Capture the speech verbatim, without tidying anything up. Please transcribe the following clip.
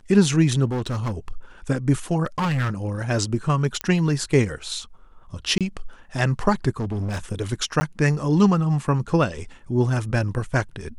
It is reasonable to hope that before iron ore has become extremely scarce, a cheap and practicable method of extracting aluminum from clay will have been perfected.